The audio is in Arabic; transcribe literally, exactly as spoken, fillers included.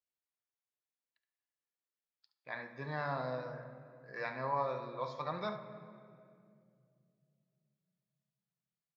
يعني الدنيا، يعني هو الوصفة جامدة.